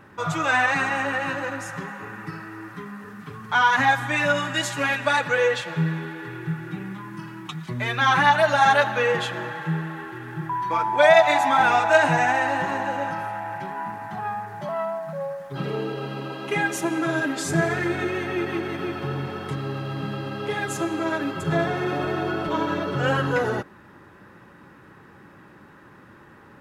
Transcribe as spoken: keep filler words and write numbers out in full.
Don't you ask? I have felt this strange vibration, and I had a lot of patience. But where is my other half? Can somebody say? Can somebody tell?